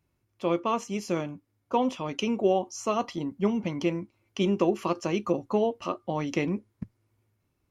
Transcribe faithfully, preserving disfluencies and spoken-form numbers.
在巴士上，剛才經過沙田雍平徑，見到發仔哥哥拍外景